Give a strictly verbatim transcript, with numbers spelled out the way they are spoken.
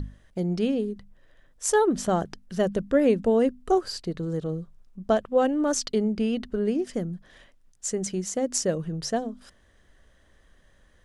Indeed, some thought that the brave boy boasted a little, but one must indeed believe him, since he said so himself.